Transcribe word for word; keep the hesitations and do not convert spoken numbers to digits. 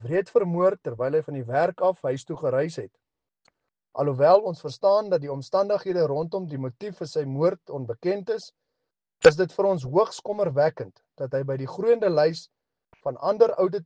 wreed vermoor terwyl hy van die werk af huis toe gereis het. Alhoewel ons verstaan dat die omstandighede rondom die motief vir sy moord onbekend is, is dit vir ons hoogs kommerwekkend dat hy by die groeiende lys van ander Ou